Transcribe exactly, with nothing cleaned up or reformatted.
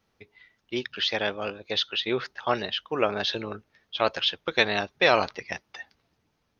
Liiklusjärelevalvekeskuse juht Hannes Kullamäe sõnul saadakse põgenejad pea alati kätte.